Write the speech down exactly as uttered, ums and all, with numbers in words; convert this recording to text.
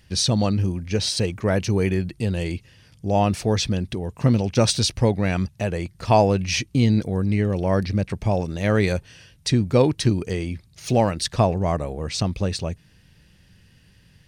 As someone who just, say, graduated in a law enforcement or criminal justice program at a college in or near a large metropolitan area, to go to a Florence, Colorado, or someplace like